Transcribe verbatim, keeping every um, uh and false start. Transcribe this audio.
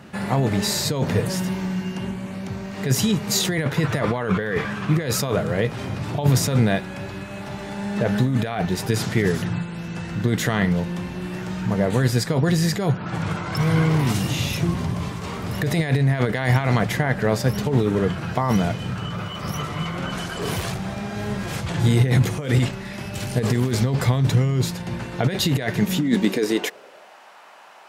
I will be so pissed. Because he straight up hit that water barrier. You guys saw that, right? All of a sudden that that blue dot just disappeared. Blue triangle. Oh my god, where does this go? Where does this go? Holy shoot. Good thing I didn't have a guy hot on my track, or else I totally would have bombed that. Yeah, buddy. That dude was no contest. I bet you got confused because he